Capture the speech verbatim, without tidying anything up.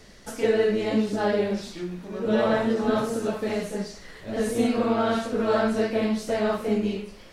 Cada dia nos dai hoje, perdoai as nossas ofensas, assim como nós perdoamos a quem nos tem ofendido.